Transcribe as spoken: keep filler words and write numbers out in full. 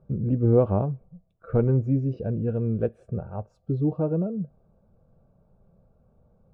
Liebe Hörer, können Sie sich an Ihren letzten Arztbesuch erinnern?